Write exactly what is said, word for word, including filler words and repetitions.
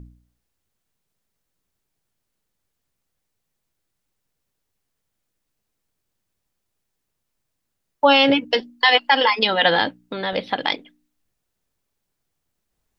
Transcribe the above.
Bueno, y pues una vez al año, ¿verdad? Una vez al año.